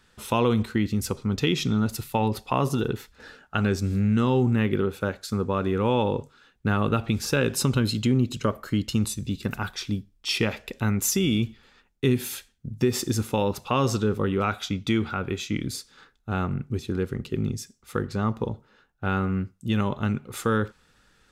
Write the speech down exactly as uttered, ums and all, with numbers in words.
following creatine supplementation, and it's a false positive and has no negative effects on the body at all. Now, that being said, sometimes you do need to drop creatine so that you can actually check and see if this is a false positive or you actually do have issues um, with your liver and kidneys, for example. Um, you know, and for